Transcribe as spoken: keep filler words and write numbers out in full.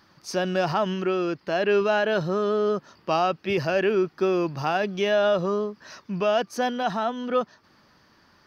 सन हाम्रो तरवार हो पापीहरूको भाग्य हो वचन हाम्रो